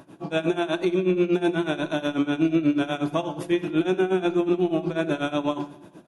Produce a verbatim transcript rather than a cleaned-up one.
ربنا إننا آمنا فاغفر لنا ذنوبنا